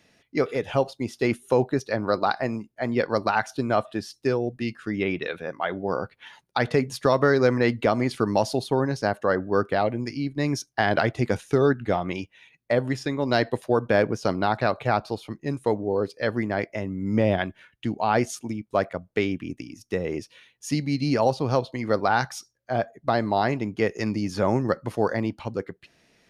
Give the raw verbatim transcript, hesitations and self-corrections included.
you know, it helps me stay focused and relax and, and yet relaxed enough to still be creative at my work. I take the strawberry lemonade gummies for muscle soreness after I work out in the evenings, and I take a third gummy every single night before bed with some knockout capsules from InfoWars every night. And man, do I sleep like a baby these days. C B D also helps me relax uh, my mind and get in the zone right before any public